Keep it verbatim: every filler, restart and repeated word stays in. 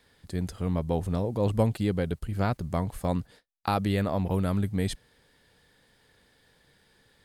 twintiger, maar bovenal ook als bankier bij de private bank van A B N AMRO, namelijk meest